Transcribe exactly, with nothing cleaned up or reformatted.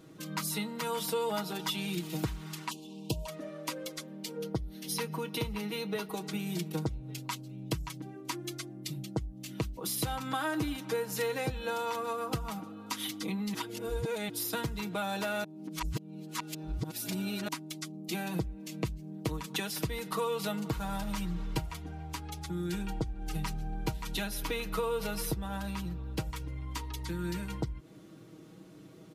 Sinyoso wanzochita sikuti ndilibe kopita Osamani pezelelo in Sandy Bala yeah oh, just because I'm kind to you yeah. Just because I smile to you